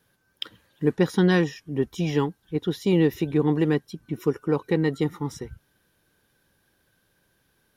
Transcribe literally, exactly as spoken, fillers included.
Le personnage de Ti-Jean est aussi une figure emblématique du folklore canadien-français.